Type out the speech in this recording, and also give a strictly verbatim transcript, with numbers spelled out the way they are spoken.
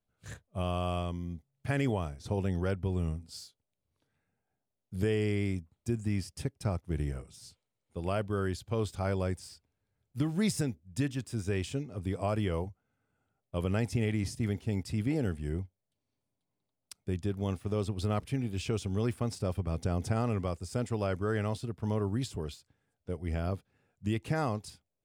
Um, Pennywise holding red balloons. They did these TikTok videos. The library's post highlights the recent digitization of the audio of a nineteen eighty Stephen King T V interview. They did one for those. It was an opportunity to show some really fun stuff about downtown and about the Central Library, and also to promote a resource that we have. The account